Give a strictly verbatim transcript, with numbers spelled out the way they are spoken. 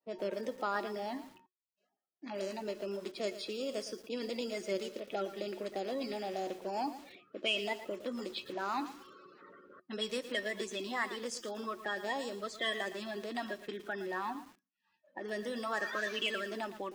இதை தொடர்ந்து பாருங்கள். அவ்வளோதான், நம்ம இப்போ முடிச்சாச்சு. இதை சுற்றி வந்து நீங்கள் ஜரி த்ரெட்டில் அவுட்லைன் கொடுத்தாலும் இன்னும் நல்லாயிருக்கும். இப்போ எல்லாம் போட்டு முடிச்சுக்கலாம். நம்ம இதே ஃப்ளவர் டிசைனையும் அடியில் ஸ்டோன் ஒட்டாத எம்போஸ்டர் அதையும் வந்து நம்ம ஃபில் பண்ணலாம். அது வந்து இன்னும் வரப்போகிற வீடியோவில் வந்து நம்ம போட்டு